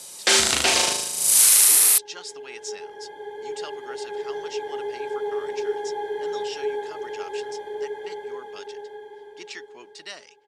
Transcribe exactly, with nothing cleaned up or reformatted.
It's just the way it sounds. You tell Progressive how much you want to pay for car insurance, and they'll show you coverage options that fit your budget. Get your quote today